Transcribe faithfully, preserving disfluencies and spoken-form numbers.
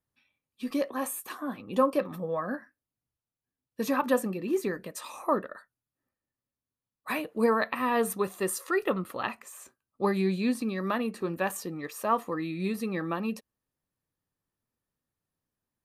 you get less time. You don't get more. The job doesn't get easier, it gets harder. Right? Whereas with this Freedom Flex, where you're using your money to invest in yourself, where you're using your money to